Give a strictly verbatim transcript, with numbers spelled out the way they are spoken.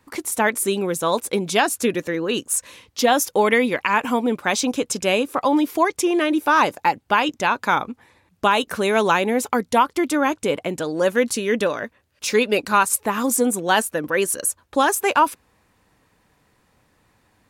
could start seeing results in just two to three weeks. Just order your at-home impression kit today for only fourteen ninety-five at Byte dot com. Byte Clear aligners are doctor-directed and delivered to your door. Treatment costs thousands less than braces. Plus, they offer...